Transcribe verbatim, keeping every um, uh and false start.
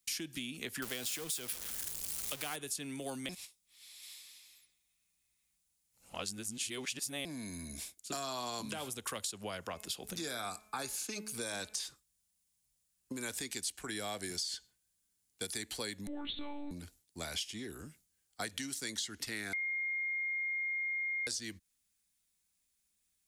should be, if you're Vance Joseph, a guy that's in more... Man- Wasn't this his name? So um, that was the crux of why I brought this whole thing. Yeah, I think that, I mean, I think it's pretty obvious that they played more zone last year. I do think Surtain has the